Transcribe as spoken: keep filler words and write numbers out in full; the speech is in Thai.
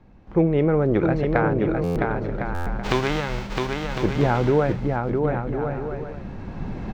พรุ่งนี้มันวันหยุดราชการหยุดราชการรู้หรือยังรู้หรือยังหยุดยาวด้วยยาวด้วย